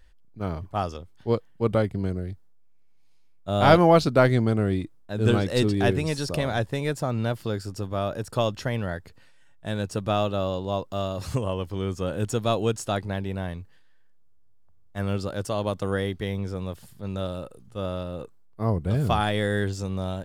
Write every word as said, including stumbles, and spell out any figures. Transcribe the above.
No. Positive. What What documentary? Uh, I haven't watched a documentary in like two years. I think it just so. came. I think it's on Netflix. It's about. It's called Trainwreck, and it's about uh, uh Lollapalooza. It's about Woodstock ninety-nine, and there's it's all about the rapings and the and the the. Oh damn! The fires and the